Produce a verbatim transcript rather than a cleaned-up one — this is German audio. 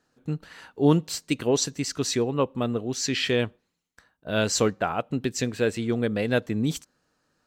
Und die große Diskussion, ob man russische äh, Soldaten bzw. junge Männer, die nicht